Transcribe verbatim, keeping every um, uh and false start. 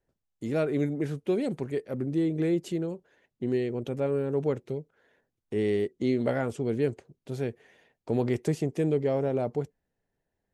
Y claro, y me, me resultó bien porque aprendí inglés y chino y me contrataron en el aeropuerto eh, y me pagaban súper bien, po. Entonces, como que estoy sintiendo que ahora la apuesta